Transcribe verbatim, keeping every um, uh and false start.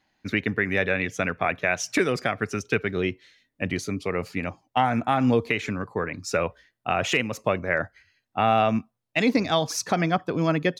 we can bring the Identity Center podcast to those conferences typically and do some sort of, you know, on, on location recording. So uh, shameless plug there. Um, anything else coming up that we want to get